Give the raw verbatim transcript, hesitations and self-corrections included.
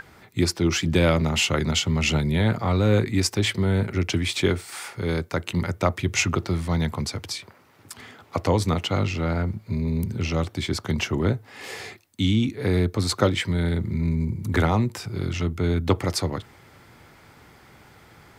Jest to już idea nasza i nasze marzenie, ale jesteśmy rzeczywiście w takim etapie przygotowywania koncepcji. A to oznacza, że żarty się skończyły i pozyskaliśmy grant, żeby dopracować.